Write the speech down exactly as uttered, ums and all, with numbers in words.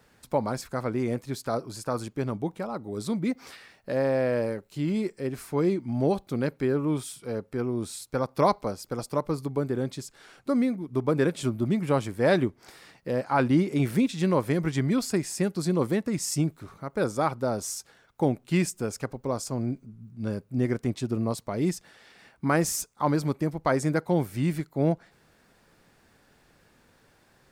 Palmares ficava ali entre os, os estados de Pernambuco e Alagoas. Zumbi, é, que ele foi morto, né, pelos, é, pelos, pelas tropas, pelas tropas do Bandeirantes Domingo, do Bandeirantes do Domingo Jorge Velho, é, ali em vinte de novembro de mil seiscentos e noventa e cinco. Apesar das conquistas que a população, né, negra tem tido no nosso país, mas ao mesmo tempo o país ainda convive com